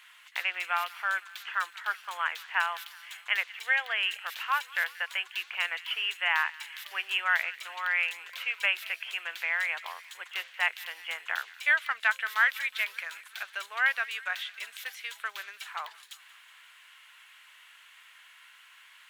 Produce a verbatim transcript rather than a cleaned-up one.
I think we've all heard the term personalized health, and it's really preposterous to think you can achieve that when you are ignoring two basic human variables, which is sex and gender. Hear from Doctor Marjorie Jenkins of the Laura W. Bush Institute for Women's Health.